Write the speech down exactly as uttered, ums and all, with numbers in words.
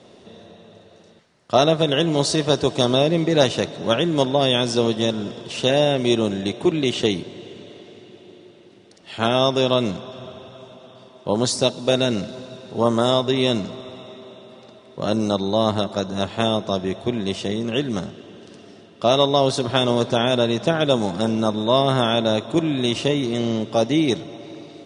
قال فالعلم صفة كمال بلا شك، وعلم الله عز وجل شامل لكل شيء حاضرا ومستقبلا وماضيا، وأن الله قد أحاط بكل شيء علما. قال الله سبحانه وتعالى لتعلموا أن الله على كل شيء قدير